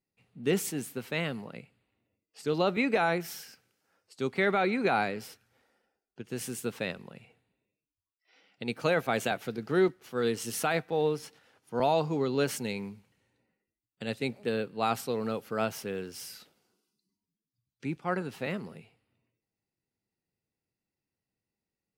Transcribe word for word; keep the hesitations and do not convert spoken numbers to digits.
This is the family. Still love you guys, still care about you guys, but this is the family. And he clarifies that for the group, for his disciples, for all who were listening. And I think the last little note for us is, be part of the family.